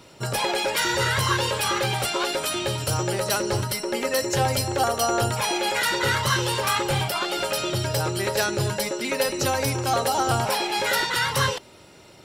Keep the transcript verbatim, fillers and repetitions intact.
रामे जानू बीती रे चैतावा रामे जानू बीती रे चैतावा।